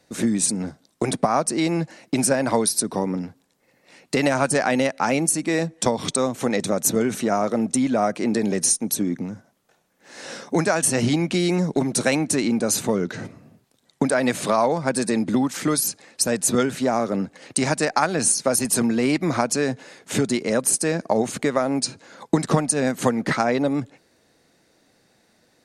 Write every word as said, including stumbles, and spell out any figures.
Füßen und bat ihn, in sein Haus zu kommen. Denn er hatte eine einzige Tochter von etwa zwölf Jahren, die lag in den letzten Zügen. Und als er hinging, umdrängte ihn das Volk. Und eine Frau hatte den Blutfluss seit zwölf Jahren. Die hatte alles, was sie zum Leben hatte, für die Ärzte aufgewandt und konnte von keinem